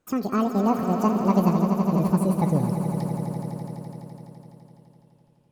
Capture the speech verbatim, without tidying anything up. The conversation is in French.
창기 안에 l'œuvre de Jan Lavezzari, le français statue.